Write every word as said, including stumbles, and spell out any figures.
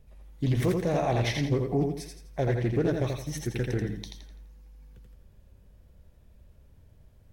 Il vota à la Chambre haute avec les bonapartistes catholiques.